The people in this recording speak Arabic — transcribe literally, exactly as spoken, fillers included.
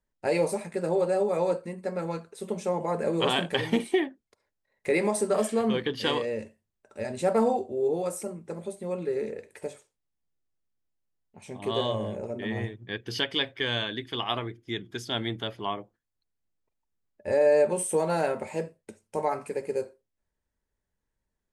ايوه صح كده، هو ده هو هو اتنين تمام، هو صوتهم شبه بعض قوي، واصلا آه. كريم محسن. كريم محسن ده هو اصلا كان شبه. آه يعني شبهه، وهو اصلا تامر حسني هو اللي اكتشفه، عشان كده اه غنى اوكي، معاه. انت شكلك آه، ليك في العربي كتير، بتسمع مين طيب في العربي؟ آه بص، وانا بحب طبعا كده كده